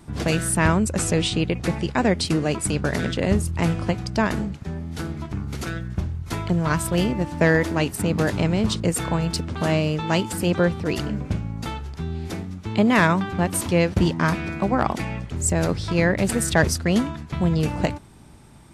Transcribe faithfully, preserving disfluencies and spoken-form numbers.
Place sounds associated with the other two lightsaber images and clicked Done. And lastly, the third lightsaber image is going to play Lightsaber three. And now let's give the app a whirl. So here is the start screen. When you click